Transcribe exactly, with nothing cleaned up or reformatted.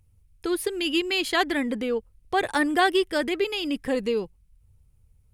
तुस मिगी म्हेशा द्रंडदे ओ पर अनघा गी कदें बी नेईं निक्खरदे ओ।